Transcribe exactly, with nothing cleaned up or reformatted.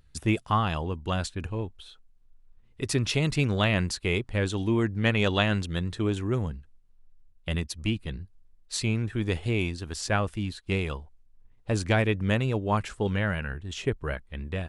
is the Isle of Blasted Hopes. Its enchanting landscape has allured many a landsman to his ruin, and its beacon, seen through the haze of a southeast gale, has guided many a watchful mariner to shipwreck and death.